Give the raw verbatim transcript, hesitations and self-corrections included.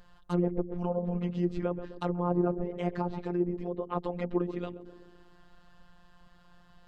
আমি একটা পুরনো দুর্গে গিয়েছিলাম আর মাঝরাতে একা সেখানে রীতিমতো আতঙ্কে পড়েছিলাম।